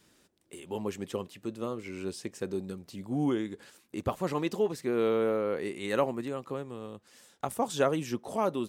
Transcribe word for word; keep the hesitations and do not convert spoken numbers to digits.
Et bon, moi, je mets toujours un petit peu de vin. Je, je sais que ça donne un petit goût. Et, et parfois, j'en mets trop. Parce que, et, et alors, on me dit hein, quand même... Euh, à force, j'arrive, je crois, à dos,